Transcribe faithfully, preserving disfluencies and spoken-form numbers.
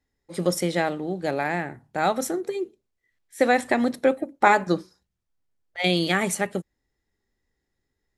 que você já aluga lá, tal, você não tem, você vai ficar muito preocupado, né, em, ai, será que eu